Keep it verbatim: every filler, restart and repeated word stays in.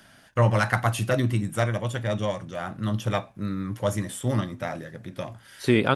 proprio la capacità di utilizzare la voce che ha Giorgia non ce l'ha mh, quasi nessuno in Italia, capito? Sì,